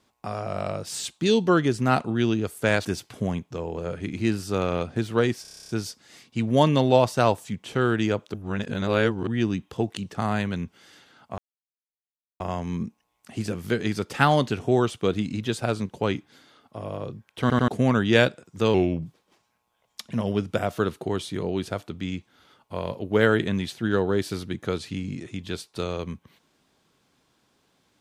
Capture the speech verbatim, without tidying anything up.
Uh, Spielberg is not really a fast at this point, though. Uh, his uh, his race is he won the Los Al Futurity up the in a really pokey time, and uh, um, he's a very, he's a talented horse, but he, he just hasn't quite uh, turned a corner yet. Though, you know, with Baffert, of course, you always have to be uh, wary in these three-year-old races because he he just. Um,